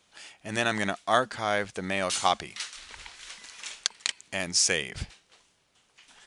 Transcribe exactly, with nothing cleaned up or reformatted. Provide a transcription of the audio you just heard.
and then I'm going to archive the mail copy and save.